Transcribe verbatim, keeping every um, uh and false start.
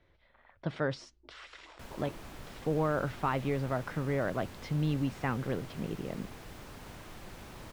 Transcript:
the first like four or five years of our career, like to me, we sound really Canadian.